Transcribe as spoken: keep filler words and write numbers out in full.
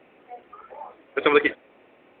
Let's have a look at